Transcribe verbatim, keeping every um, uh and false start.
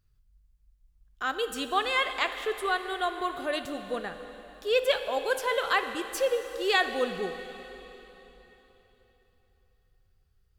আমি জীবনে আর একশো চুয়ান্ন নম্বর ঘরে ঢুকবো না। কি যে অগোছালো আর বিচ্ছিরি, কি আর বলবো।